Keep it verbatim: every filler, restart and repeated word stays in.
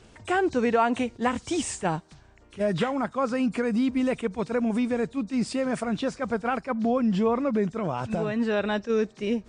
Accanto vedo anche l'artista. Che è già una cosa incredibile che potremo vivere tutti insieme. Francesca Petrarca, buongiorno, ben trovata. Buongiorno a tutti.